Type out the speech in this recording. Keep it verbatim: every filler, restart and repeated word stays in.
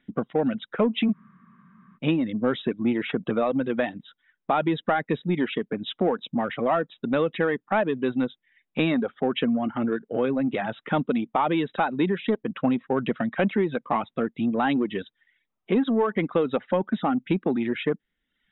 performance coaching, and immersive leadership development events. Bobby has practiced leadership in sports, martial arts, the military, private business, and a Fortune one hundred oil and gas company. Bobby has taught leadership in twenty-four different countries across thirteen languages. His work includes a focus on people leadership,